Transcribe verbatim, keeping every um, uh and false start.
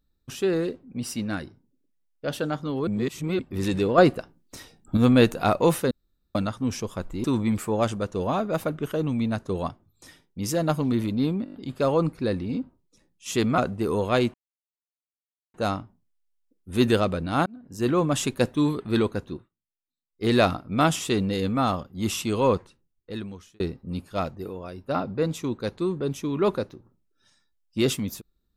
משה מסיני. כך שאנחנו רואים בשמי, וזה דאורייתא. זאת אומרת, האופן אנחנו שוחטים, הוא במפורש בתורה, ואף על פי כן הוא מן התורה. מזה אנחנו מבינים עיקרון כללי, שמה דאורייתא ודרבנן, זה לא מה שכתוב ולא כתוב. אלא מה שנאמר ישירות אל משה נקרא דאורייתא, בין שהוא כתוב, בין שהוא לא כתוב. כי יש מצווה